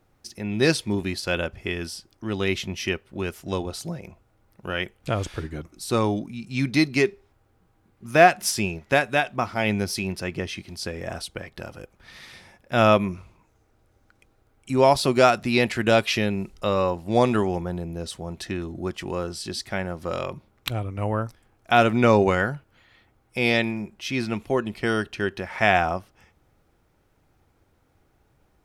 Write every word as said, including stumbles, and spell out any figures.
in this movie set up his relationship with Lois Lane, right? That was pretty good. So you did get that scene, that that behind the scenes, I guess you can say, aspect of it. Um, you also got the introduction of Wonder Woman in this one too, which was just kind of uh, out of nowhere. Out of nowhere, and she's an important character to have.